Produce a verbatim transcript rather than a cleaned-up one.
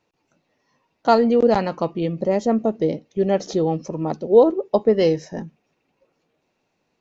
Cal lliurar una còpia impresa en paper i un arxiu en format Word o P D F.